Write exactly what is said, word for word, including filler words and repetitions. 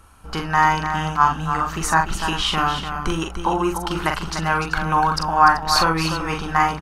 denied in um, your visa application, they always give like a generic note or sorry, you were denied